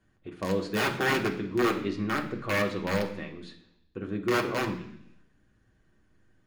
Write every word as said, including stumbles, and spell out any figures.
It follows therefore that the good is not the cause of all things, but of the good only.